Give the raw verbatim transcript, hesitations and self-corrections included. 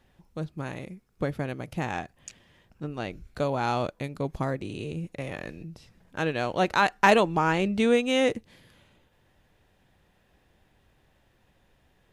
with my boyfriend and my cat, then like go out and go party. And I don't know, like I, I don't mind doing it.